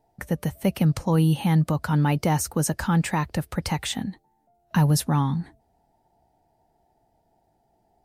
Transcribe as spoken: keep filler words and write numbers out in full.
that the thick employee handbook on my desk was a contract of protection. I was wrong.